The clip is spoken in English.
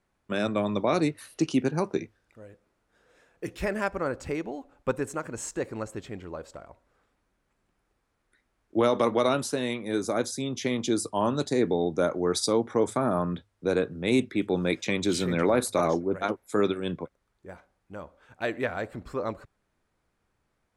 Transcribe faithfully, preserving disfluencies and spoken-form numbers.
demand on the body to keep it healthy. Right. It can happen on a table, but it's not going to stick unless they change your lifestyle. Well, but what I'm saying is I've seen changes on the table that were so profound that it made people make changes Change in their lifestyle without right. further input. Yeah, no. I, yeah, I completely, I'm